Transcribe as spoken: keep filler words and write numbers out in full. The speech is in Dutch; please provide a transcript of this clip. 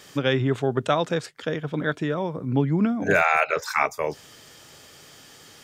André hiervoor betaald heeft gekregen van R T L? Miljoenen? Of? Ja, dat gaat wel.